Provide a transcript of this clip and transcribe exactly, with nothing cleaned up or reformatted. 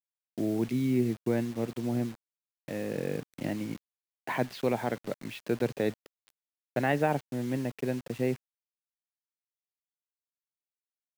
وليه أجوان برضه مهمة. آآ يعني حدِّث ولا حرج بقى، مش هتقدر تعِد. فأنا عايز أعرف م منّك كده أنت شايف